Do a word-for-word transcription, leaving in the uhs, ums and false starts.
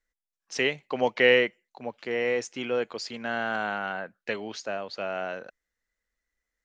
Sí, como que, como qué estilo de cocina te gusta, o sea,